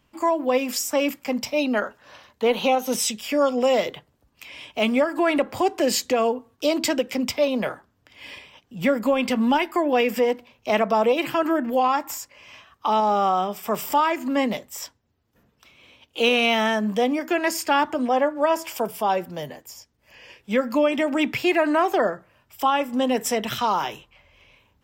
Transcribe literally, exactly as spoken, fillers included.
microwave safe container that has a secure lid. And you're going to put this dough into the container. You're going to microwave it at about eight hundred watts uh, for five minutes. And then you're going to stop and let it rest for five minutes. You're going to repeat another five minutes at high.